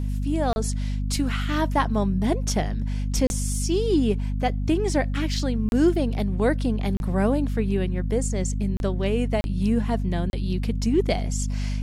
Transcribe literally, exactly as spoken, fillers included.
feels to have that momentum, to see that things are actually moving and working and growing for you in your business in the way that you have known that you could do this.